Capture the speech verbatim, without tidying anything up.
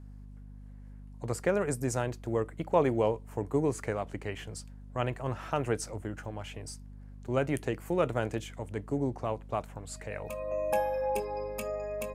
Autoscaler is designed to work equally well for Google Scale applications running on hundreds of virtual machines to let you take full advantage of the Google Cloud Platform scale.